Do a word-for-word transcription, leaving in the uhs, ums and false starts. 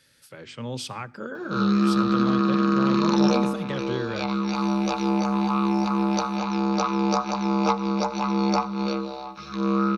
professional soccer or something like that? What, what do you think after your, uh...